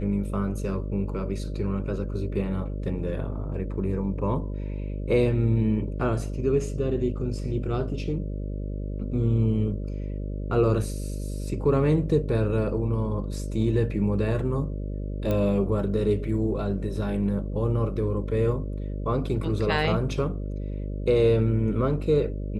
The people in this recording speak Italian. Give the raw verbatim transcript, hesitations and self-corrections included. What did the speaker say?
un'infanzia o comunque ha vissuto in una casa così piena tende a ripulire un po'. Ehm, allora, se ti dovessi dare dei consigli pratici, mm, allora sicuramente per uno stile più moderno eh, guarderei più al design o nord europeo o anche incluso la Ok. Francia, ehm, ma anche